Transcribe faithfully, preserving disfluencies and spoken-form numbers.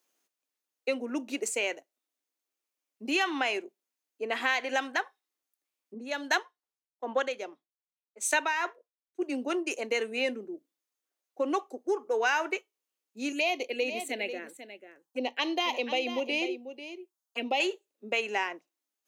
e ngu luggiɗo seeɗa. Ndiyam mayru ina haaɗi lamɗam, ndiyam ɗam ko mboɗejam e sababu puɗi gondi e nder wendu ndu ko nokku ɓurɗo wawde yilede e leydi Sénégal ina anda e mbayi moderi e mbayi mbaylandi.